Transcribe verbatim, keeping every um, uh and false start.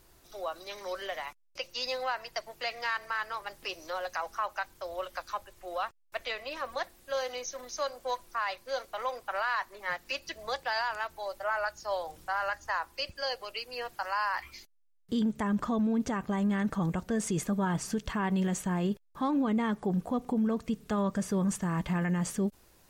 ตัวมันยังล้นแล้วได้ตะกี้ยังว่ามีแต่พวกแรงงานมาเนาะมันปิ่นเนาะแล้วก็เอาเข้ากักโตแล้วก็เข้าไปปัวบัดเดี๋ยวนี้หาหมดเลยในชุมชนพวกขายเครื่องตะลงตลาดนี่ฮะปิดจนหมดแล้วล่ะโบตลาดรักสองตลาดรักษาปิดเลยบ่ได้มีตลาดอิงตามข้อมูลจากรายงานของดร.ศรีสวัสดิ์สุทธานิรไสห้องหัวหน้ากลุ่มควบคุมโรคติดต่อกระทรวงสาธารณสุข